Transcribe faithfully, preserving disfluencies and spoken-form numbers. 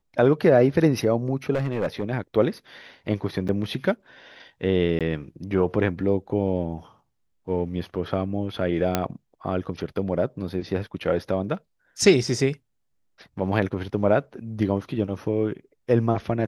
Algo que ha diferenciado mucho las generaciones actuales en cuestión de música. Eh, yo, por ejemplo, con, con mi esposa vamos a ir a, al concierto de Morat. No sé si has escuchado esta banda. Sí, sí, sí. Vamos al concierto de Morat. Digamos que yo no soy el más fanático